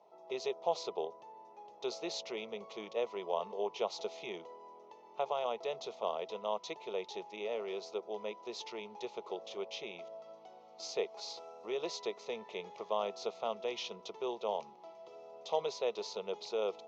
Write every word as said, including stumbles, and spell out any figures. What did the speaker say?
Is it possible? Does this dream include everyone or just a few? Have I identified and articulated the areas that will make this dream difficult to achieve? six. Realistic thinking provides a foundation to build on. Thomas Edison observed,